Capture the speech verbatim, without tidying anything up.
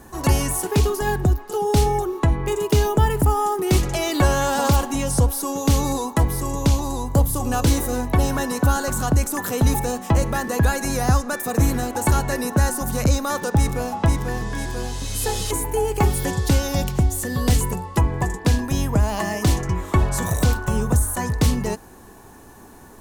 Så ved du selv mod doen. Baby, giv mig dit fang niet eller. Maar die is op zoek, op zoek, op zoek naar brieven. Neem me niet kwalijk, schat, ik zoek geen liefde. Ik ben de guy die je helpt met verdienen. Dus gaat er niet thuis, hoef je eenmaal te piepen, piepen, piepen. Ze is die gangsta chick, ze luistert op en we ride. Zo gooit die westside in de